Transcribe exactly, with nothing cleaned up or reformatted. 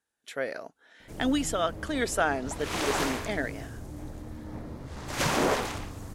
trail, and we saw clear signs that he was in the area.